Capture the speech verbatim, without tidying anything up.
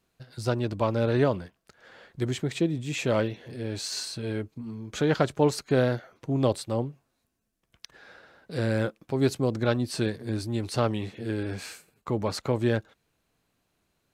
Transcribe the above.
zaniedbane rejony. Gdybyśmy chcieli dzisiaj z, przejechać Polskę północną, powiedzmy od granicy z Niemcami w Kołbaskowie,